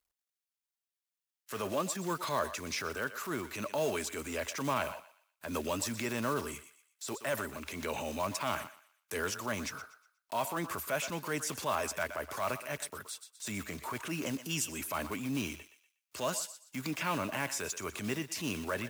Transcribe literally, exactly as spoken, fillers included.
For the ones who work hard to ensure their crew can always go the extra mile, and the ones who get in early so everyone can go home on time, there's Grainger, offering professional-grade supplies backed by product experts so you can quickly and easily find what you need. Plus, you can count on access to a committed team ready to